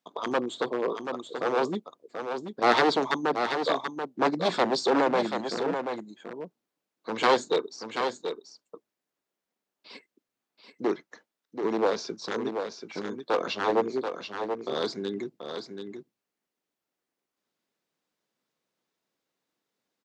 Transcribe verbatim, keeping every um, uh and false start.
محمد مصطفى محمد مصطفى فاهم قصدي؟ فاهم قصدي؟ يعني حاجه اسمها محمد حاجه اسمها محمد مجدي، فالناس تقول له مجدي فالناس تقول له مجدي فاهم؟ فمش عايز تدرس مش عايز تدرس دورك قولي بقى السادس عندي بقى السادس عندي طيب عشان حاجه نزل عشان حاجه نزل عايز ننجد عايز ننجد